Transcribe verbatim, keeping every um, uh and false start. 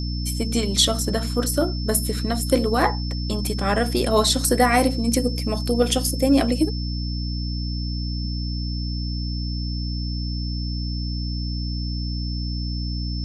تدي للشخص ده فرصة، بس في نفس الوقت انتي تعرفي هو الشخص ده عارف ان انتي كنت مخطوبة لشخص تاني قبل كده.